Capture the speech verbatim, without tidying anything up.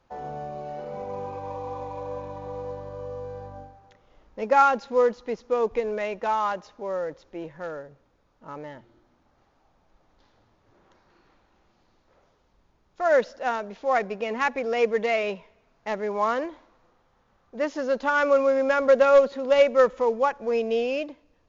May God's words be spoken. May God's words be heard. Amen. First, uh, before I begin, happy Labor Day, everyone. This is a time when we remember those who labor for what we need,